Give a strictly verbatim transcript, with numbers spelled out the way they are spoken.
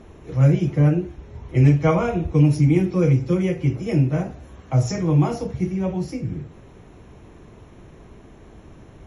radican en el cabal conocimiento de la historia que tienda a ser lo más objetiva posible.